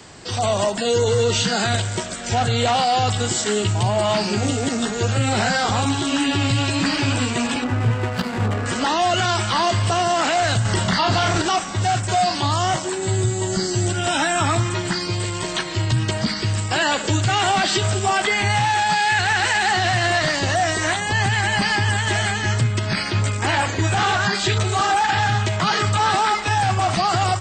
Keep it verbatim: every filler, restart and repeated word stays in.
खामोश है फरियाद से मामूर है हम, नाला आता है अगर लब पे तो माजूर है हम। ऐ खुदा शिकवा दे